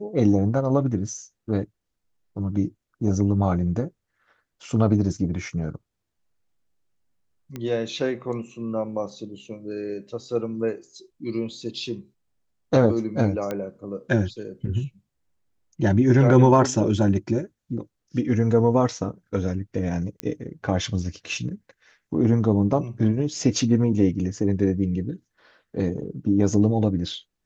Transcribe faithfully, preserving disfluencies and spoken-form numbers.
ellerinden alabiliriz ve bunu bir yazılım halinde sunabiliriz gibi düşünüyorum. Yani şey konusundan bahsediyorsun ve tasarım ve ürün seçim Evet, bölümüyle evet, alakalı evet. şey Hı hı. yapıyorsun. Yani bir ürün gamı Yani varsa burada özellikle, bir ürün gamı varsa özellikle yani e, karşımızdaki kişinin bu ürün hı gamından hı. ürünün seçilimiyle ilgili senin de dediğin gibi e, bir yazılım olabilir.